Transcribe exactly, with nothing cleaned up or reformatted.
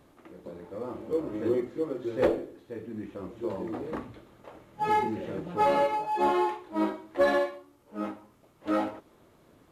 C'est une chanson. C'est une chanson.